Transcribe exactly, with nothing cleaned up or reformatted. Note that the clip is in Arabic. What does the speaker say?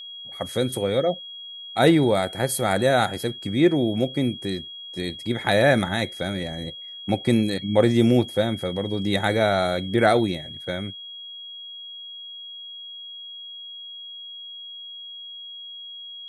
حرفيا صغيره. ايوه، هتحاسب عليها حساب كبير، وممكن ت... ت... تجيب حياه معاك، فاهم يعني. ممكن المريض يموت، فاهم، فبرضه دي حاجه كبيره قوي يعني، فاهم.